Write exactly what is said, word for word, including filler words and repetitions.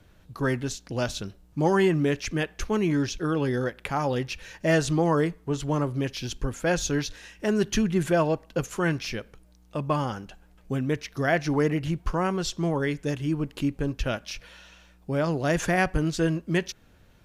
greatest lesson. Maury and Mitch met twenty years earlier at college, as Maury was one of Mitch's professors, and the two developed a friendship, a bond. When Mitch graduated, he promised Maury that he would keep in touch. Well, life happens, and Mitch